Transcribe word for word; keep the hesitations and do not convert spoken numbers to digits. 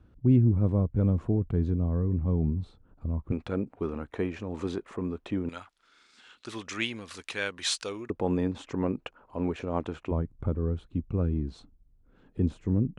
We who have our pianofortes in our own homes and are content with an occasional visit from the tuner, little dream of the care bestowed upon the instrument on which an artist like Paderewski plays. Instrument